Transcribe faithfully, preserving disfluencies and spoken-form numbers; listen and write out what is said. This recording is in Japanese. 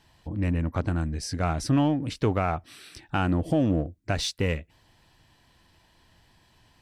年齢の方なんですが、その人があの本を出して、